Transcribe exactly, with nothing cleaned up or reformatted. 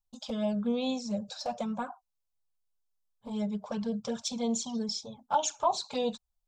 euh, Grease, tout ça, t'aimes pas? Il y avait quoi d'autre? Dirty Dancing aussi. Ah, je pense que